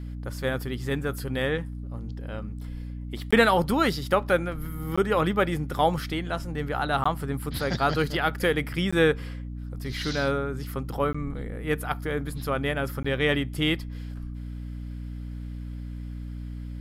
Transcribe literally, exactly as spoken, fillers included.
Das wäre natürlich sensationell. Und ähm, ich bin dann auch durch. Ich glaube, dann würde ich auch lieber diesen Traum stehen lassen, den wir alle haben für den Futsal, gerade durch die aktuelle Krise. Natürlich schöner, sich von Träumen jetzt aktuell ein bisschen zu ernähren, als von der Realität.